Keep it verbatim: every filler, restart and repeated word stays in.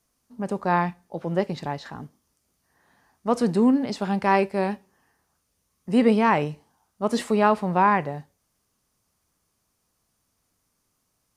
met elkaar op ontdekkingsreis gaan. Wat we doen is we gaan kijken, wie ben jij? Wat is voor jou van waarde?